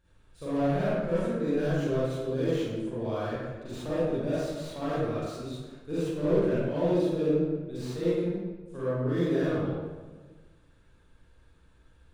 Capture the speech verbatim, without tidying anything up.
So I have a perfectly natural explanation for why, despite the best spyglasses, this boat had always been mistaken for a marine animal.